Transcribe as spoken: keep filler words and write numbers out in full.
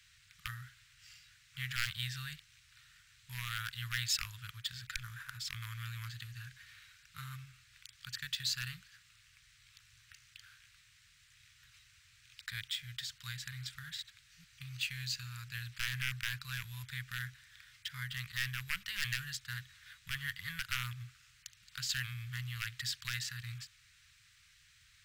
or you're drawing easily, or uh, erase all of it, which is a kind of a hassle. No one really wants to do that. Um, let's go to settings. Go to display settings first. You can choose, uh, there's banner, backlight, wallpaper, charging, and uh, one thing I noticed that when you're in um, a certain menu like display settings,